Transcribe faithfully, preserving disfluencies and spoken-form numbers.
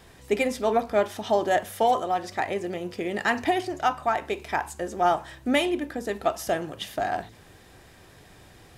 The Guinness World Record for holder for the largest cat is a Maine Coon, and Persians are quite big cats as well, mainly because they've got so much fur.